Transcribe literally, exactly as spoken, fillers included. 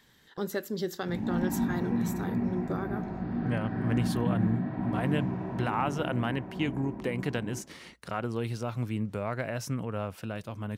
und setze mich jetzt bei McDonald's rein und esse da irgendeinen Burger. Ja, wenn ich so an meine Blase, an meine Peer Group denke, dann ist gerade solche Sachen wie ein Burger essen oder vielleicht auch mal eine